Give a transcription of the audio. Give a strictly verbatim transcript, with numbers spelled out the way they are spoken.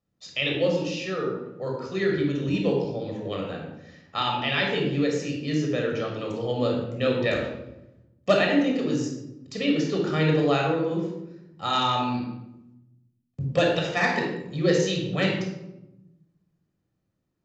and it wasn't sure or clear he would leave Oklahoma for one of them. Um, and I think U S C is a better jump than Oklahoma, no doubt. But I didn't think it was, to me, it was still kind of a lateral move. Um, but the fact that U S C went